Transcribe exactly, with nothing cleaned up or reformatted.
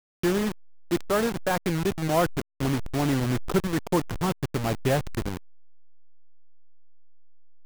series. We started back in mid-March of twenty twenty when we couldn't record content to my guest.